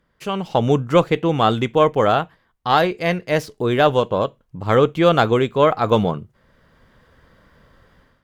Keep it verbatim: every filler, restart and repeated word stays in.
সমুদ্ৰ সেতু মালদ্বীপৰ পৰা আই এন এছ ঐৰাৱতত ভাৰতীয় নাগৰিকৰ আগমন